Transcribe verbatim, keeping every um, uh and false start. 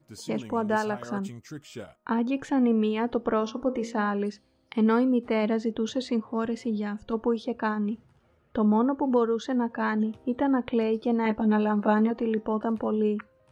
αρχές που αντάλλαξαν. Άγγιξαν η μία το πρόσωπο της άλλης, ενώ η μητέρα ζητούσε συγχώρεση για αυτό που είχε κάνει. Το μόνο που μπορούσε να κάνει ήταν να κλαίει και να επαναλαμβάνει ότι λυπόταν πολύ.